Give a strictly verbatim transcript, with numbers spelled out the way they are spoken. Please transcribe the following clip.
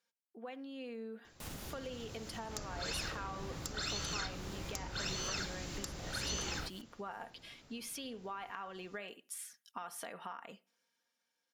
when you fully internalize how little time you get when you run your own business to do deep work, you see why hourly rates are so high.